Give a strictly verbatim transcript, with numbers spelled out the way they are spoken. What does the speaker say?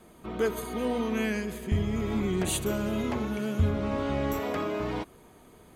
به خون خویشتن.